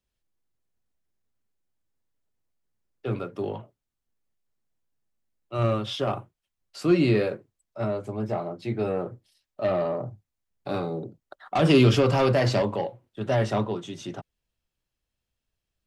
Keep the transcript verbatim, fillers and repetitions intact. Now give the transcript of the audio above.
挣得多。嗯，是啊，所以呃，怎么讲呢？这个呃呃，而且有时候他会带小狗，就带着小狗去乞讨。